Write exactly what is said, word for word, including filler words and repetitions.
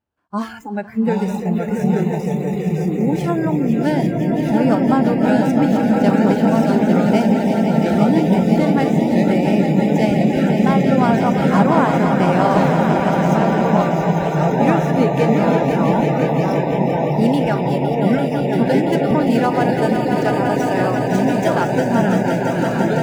아 정말 간절됐습니다. 오셜록님은 저희 엄마도 그런 스피치 문제가 정확했는데 저는 멘트만 쓰는데 문제는 빨리 와서 바로 하는데요. 이럴 수도 있겠네요. 이미경님, 저도 핸드폰 잃어버렸다는 문자 받았어요. 진짜 나쁜 사람 같아요.